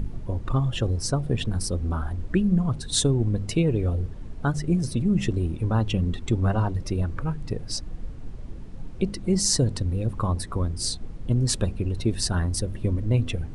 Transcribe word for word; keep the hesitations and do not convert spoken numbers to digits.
or partial selfishness of man be not so material as is usually imagined to morality and practice, it is certainly of consequence in the speculative science of human nature.